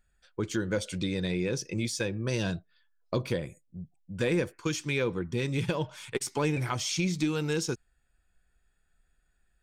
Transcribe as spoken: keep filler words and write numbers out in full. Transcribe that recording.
what your investor D N A is, and you say, man, okay, they have pushed me over. Danielle explaining how she's doing this.